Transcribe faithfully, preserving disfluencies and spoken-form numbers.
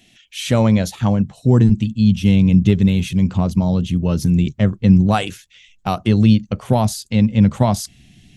showing us how important the I Ching and divination and cosmology was in the in life, uh, elite across in, in across